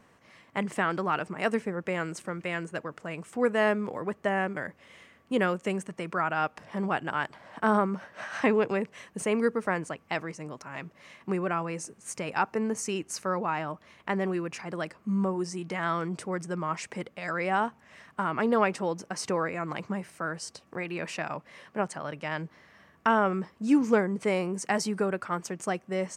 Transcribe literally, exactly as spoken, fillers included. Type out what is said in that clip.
and found a lot of my other favorite bands from bands that were playing for them or with them, or, you know, things that they brought up and whatnot. Um, I went with the same group of friends, like, every single time. And we would always stay up in the seats for a while, and then we would try to, like, mosey down towards the mosh pit area. Um, I know I told a story on, like, my first radio show, but I'll tell it again. Um, you learn things as you go to concerts like this.